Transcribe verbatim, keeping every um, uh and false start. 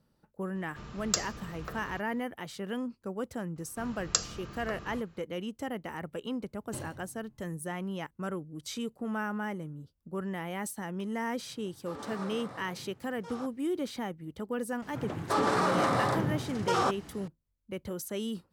Gurna, wanda aka haifa a ranar ashirin ga watan Disambar shekarar alif ɗari tara da arba'in da takwas a ƙasar Tanzania, marubuci kuma malami. Gurna ya sami lashe kyautar ne a shekarar dubu biyu da sha biyu ta Gwarzon Adabi ta Duniya akan rashin daidaito da tausayi